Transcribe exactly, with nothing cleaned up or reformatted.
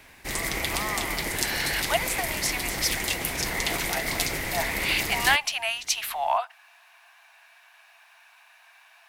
When is the new series of Stranger Things coming out, by the way? Yeah. In nineteen eighty-four...